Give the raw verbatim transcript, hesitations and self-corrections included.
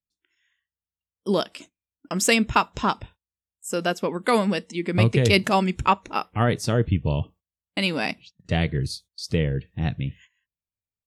Look, I'm saying Pop Pop. So that's what we're going with. You can make okay. the kid call me Pop Pop. All right. Sorry, people. Anyway. Daggers stared at me.